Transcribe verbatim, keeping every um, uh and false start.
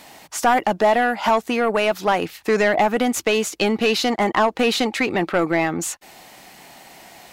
start a better, healthier way of life through their evidence-based inpatient and outpatient treatment programs.